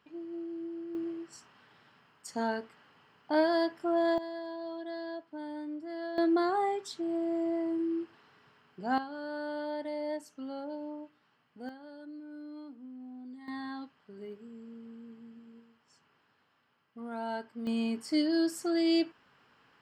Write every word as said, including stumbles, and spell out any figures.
Tuck a cloud up under my chin, Goddess, blow the moon out, please. Rock me to sleep